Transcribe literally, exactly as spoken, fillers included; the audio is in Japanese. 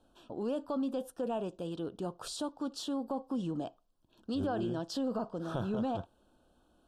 植え込みで作られている緑色中国夢、緑の中国の夢、